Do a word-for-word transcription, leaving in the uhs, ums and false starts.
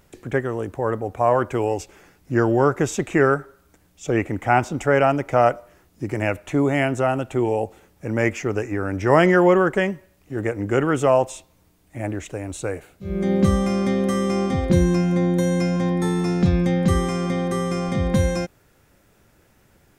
particularly portable power tools, your work is secure, so you can concentrate on the cut, you can have two hands on the tool, and make sure that you're enjoying your woodworking, you're getting good results, and you're staying safe.